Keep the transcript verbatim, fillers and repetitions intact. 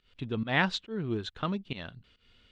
to the Master who has come again